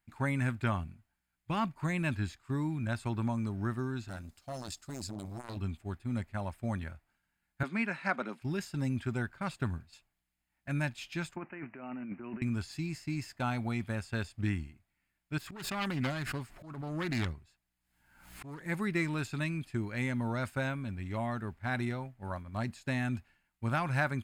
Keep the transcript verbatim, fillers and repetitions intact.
Crane have done. Bob Crane and his crew, nestled among the rivers and tallest trees in the world in Fortuna, California, have made a habit of listening to their customers. And that's just what they've done in building the C C Skywave S S B, the Swiss Army knife of portable radios. For everyday listening to A M or F M in the yard or patio or on the nightstand without having